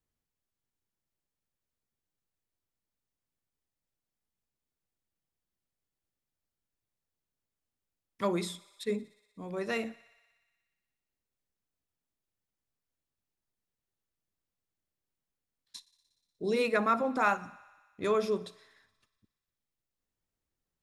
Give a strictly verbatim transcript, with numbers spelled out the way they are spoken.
Ou isso, sim, uma boa ideia. Liga-me à vontade, eu ajudo.